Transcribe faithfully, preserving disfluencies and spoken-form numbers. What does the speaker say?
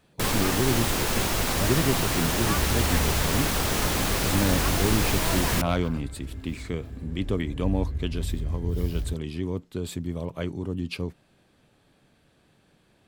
Gdje sa tým druhých, tretích osôb sme boli všetci nájomníci v tých bytových domoch, keďže si hovoril, že celý život si býval aj u rodičov.